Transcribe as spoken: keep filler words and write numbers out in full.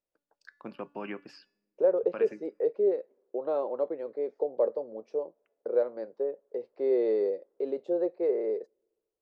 con su apoyo, pues. Claro, es parece... que sí, es que una, una opinión que comparto mucho realmente es que el hecho de que